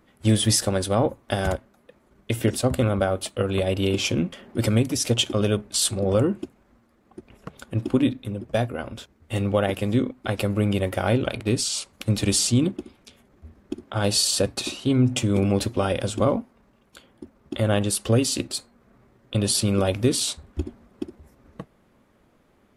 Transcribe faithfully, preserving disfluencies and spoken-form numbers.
use Viscom as well. Uh, if you're talking about early ideation, we can make the sketch a little smaller and put it in the background. And what I can do, I can bring in a guy like this into the scene. I set him to multiply as well, and I just place it in the scene like this.